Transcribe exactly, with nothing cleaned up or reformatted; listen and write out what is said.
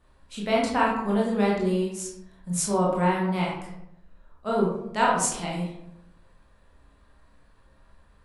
She bent back one of the red leaves and saw a brown neck. Oh, that was Kay.